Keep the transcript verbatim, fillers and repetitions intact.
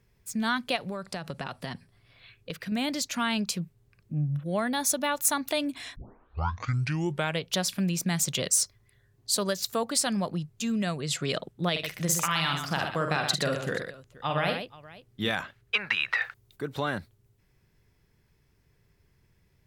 Let's not get worked up about them. If Command is trying to warn us about something, we can do about it just from these messages. So let's focus on what we do know is real, like, like this, this ion cloud, cloud we're about to go, to go through. through. All right? All right? Yeah. Indeed. Good plan.